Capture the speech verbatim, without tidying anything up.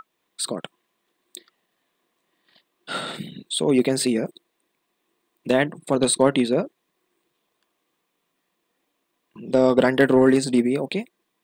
Scott. So you can see here that for the Scott user, the granted role is D B. Okay,